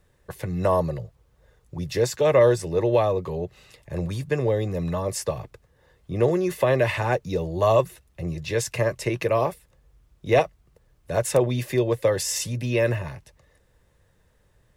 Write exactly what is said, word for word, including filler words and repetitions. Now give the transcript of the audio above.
are phenomenal. We just got ours a little while ago, and we've been wearing them nonstop. You know when you find a hat you love and you just can't take it off? Yep, that's how we feel with our C D N hat.